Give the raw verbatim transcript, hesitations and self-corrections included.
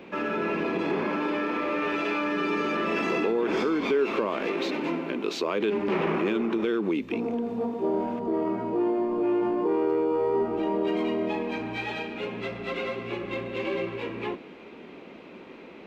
The Lord heard their cries and decided to end their weeping.